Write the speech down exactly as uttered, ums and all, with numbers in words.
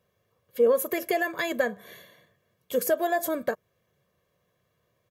في وسط الكلام أيضا تكتب ولا تنطق.